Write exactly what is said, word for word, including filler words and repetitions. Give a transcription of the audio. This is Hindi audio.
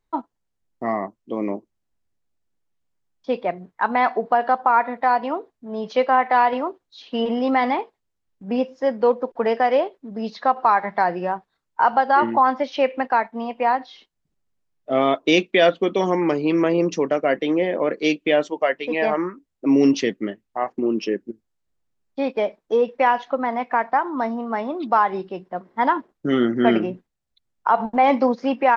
हाँ दोनों। ठीक है। अब मैं ऊपर का पार्ट हटा रही हूँ, नीचे का हटा रही हूँ, छील ली मैंने, बीच से दो टुकड़े करे, बीच का पार्ट हटा दिया। अब बताओ हम्म। कौन से शेप में काटनी है प्याज। अ, एक प्याज को तो हम महीन महीन छोटा काटेंगे, और एक प्याज को काटेंगे ठीक है। हम मून शेप में, हाफ मून शेप में। ठीक है, एक प्याज को मैंने काटा महीन महीन बारीक एकदम, है ना, हम्म कट गई। हम्म। अब मैं दूसरी प्याज